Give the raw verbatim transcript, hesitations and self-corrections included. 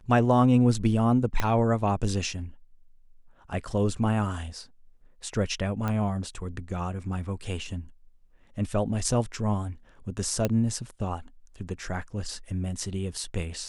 My longing was beyond the power of opposition. I closed my eyes, stretched out my arms toward the God of my vocation, and felt myself drawn with the suddenness of thought through the trackless immensity of space.